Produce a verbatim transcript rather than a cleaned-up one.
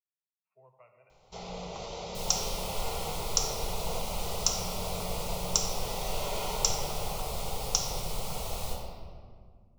four or five minutes.